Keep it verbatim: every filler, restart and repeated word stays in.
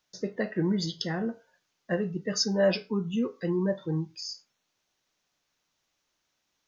spectacle musical avec des personnages audio animatronics.